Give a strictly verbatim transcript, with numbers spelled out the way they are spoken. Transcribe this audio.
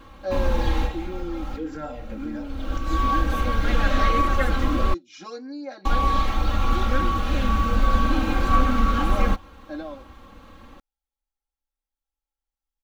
Johnny Hallyday. Alors,